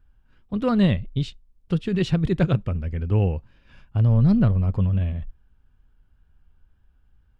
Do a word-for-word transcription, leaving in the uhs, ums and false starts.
本当はね、途中で喋りたかったんだけれど、あの、なんだろうな、このね、